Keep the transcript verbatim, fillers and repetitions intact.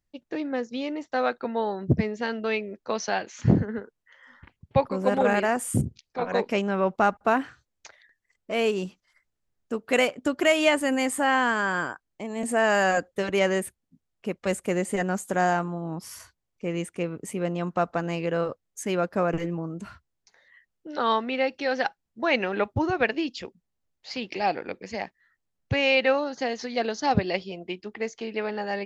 Perfecto, y más bien estaba como pensando en cosas poco Cosas comunes, raras, ahora poco, que hay nuevo papa. Ey, ¿tú cre- tú creías en esa, en esa teoría de s- que pues que decía Nostradamus, que dice que si venía un papa negro se iba a acabar el mundo? no, mira que, o sea, bueno, lo pudo haber dicho, sí, claro, lo que sea, pero, o sea, eso ya lo sabe la gente, ¿y tú crees que le van a dar